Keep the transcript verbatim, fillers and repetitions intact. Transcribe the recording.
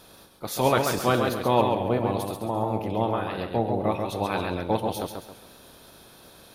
Kas sa oleksid valmis kaaluma võimalustest maa ongi lame ja kogu rahvusvaheline kosmose